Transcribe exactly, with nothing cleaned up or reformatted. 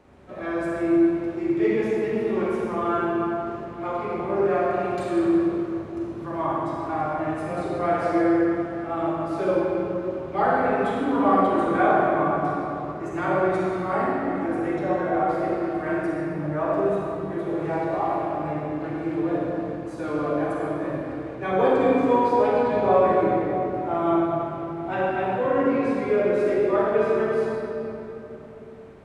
As the, the biggest influence on how people heard about came to Vermont, uh, and it's no surprise here. Um, so marketing to Vermonters about Vermont is not a waste of time, because they tell their out-of-state friends and relatives, here's what we have to offer, and they bring people in. So uh, that's one thing. Now, what do folks like to do while they're here? Um, I, I ordered these via the state park visitors.